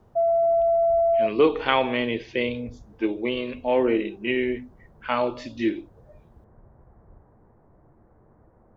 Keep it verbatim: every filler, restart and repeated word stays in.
And look how many things the wind already knew how to do.